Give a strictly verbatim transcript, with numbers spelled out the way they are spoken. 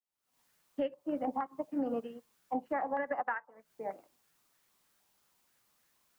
Take Two's impact to the community and share a little bit about their experience.